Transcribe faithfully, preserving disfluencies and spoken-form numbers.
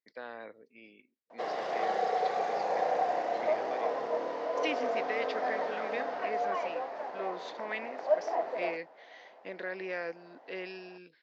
Quitar y no sé qué, muchas veces queda obligatorio. Sí, sí, sí, de hecho acá en Colombia es así. Los jóvenes, pues, eh, en realidad el